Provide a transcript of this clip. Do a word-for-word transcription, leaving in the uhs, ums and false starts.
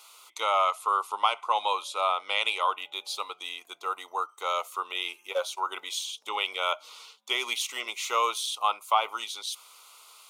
Uh, for, for my promos, uh, Manny already did some of the, the dirty work uh, for me. Yes, we're going to be doing uh, daily streaming shows on Five Reasons